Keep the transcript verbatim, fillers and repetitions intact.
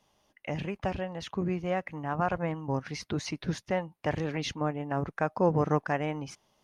Herritarren eskubideak nabarmen murriztu zituzten terrorismoaren aurkako borrokaren izenean.